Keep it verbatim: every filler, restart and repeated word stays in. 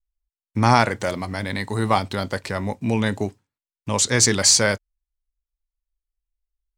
määritelmä meni niin kuin hyvään työntekijään. Mulla niin kuin nousi esille se, että